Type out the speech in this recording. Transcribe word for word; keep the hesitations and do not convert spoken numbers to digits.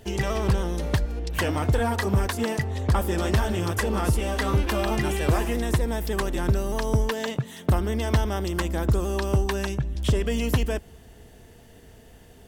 Non, non. Fais ma traque comme ma tienne. A fait ma yane, on te ma tienne. Don't call me. I say, why can't I say my favorite? You know way. Come in here, my mommy, make her go away. Shape you sleep at